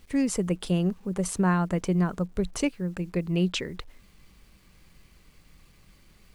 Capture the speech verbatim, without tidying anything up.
"True," said the king, with a smile that did not look particularly good-natured.